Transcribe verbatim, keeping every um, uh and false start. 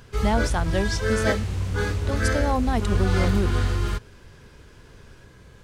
Now, Sanders, he said, don't stay all night over your move.